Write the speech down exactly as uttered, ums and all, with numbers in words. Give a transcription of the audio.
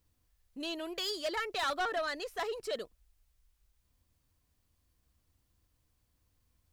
నీ నుండి ఎలాంటి అగౌరవాన్ని సహించను.